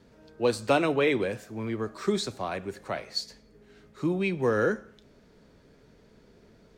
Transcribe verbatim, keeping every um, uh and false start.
was done away with when we were crucified with Christ. Who we were